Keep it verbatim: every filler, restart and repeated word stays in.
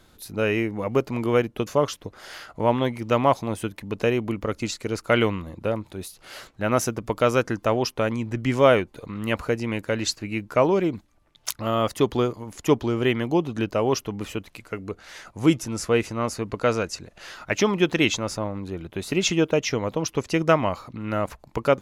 Да, и об этом говорит тот факт, что во многих домах у нас все-таки батареи были практически раскаленные. Да? То есть для нас это показатель того, что они добивают необходимое количество гигакалорий в теплое, в теплое время года для того, чтобы все-таки как бы выйти на свои финансовые показатели. О чем идет речь на самом деле? То есть речь идет о чем? О том, что в тех домах, в,